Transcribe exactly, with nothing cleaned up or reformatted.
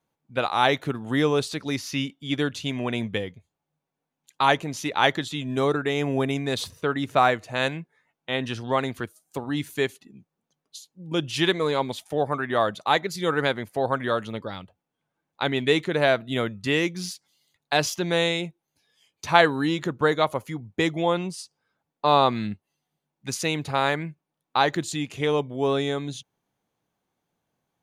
that I could realistically see either team winning big. I can see I could see Notre Dame winning this thirty-five ten and just running for three fifty, legitimately almost four hundred yards. I could see Notre Dame having four hundred yards on the ground. I mean, they could have, you know, Diggs, Estime, Tyree could break off a few big ones. Um, the same time, I could see Caleb Williams